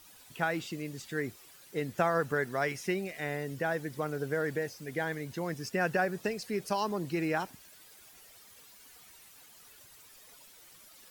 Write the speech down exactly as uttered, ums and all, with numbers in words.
industry in thoroughbred racing, and David's one of the very best in the game, and he joins us now. David, thanks for your time on Giddy Up.